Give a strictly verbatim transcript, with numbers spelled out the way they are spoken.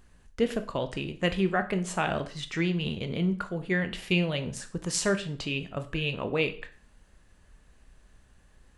difficulty that he reconciled his dreamy and incoherent feelings with the certainty of being awake.